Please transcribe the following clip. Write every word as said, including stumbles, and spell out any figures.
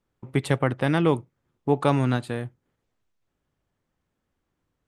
पीछे पड़ते हैं ना लोग, वो कम होना चाहिए।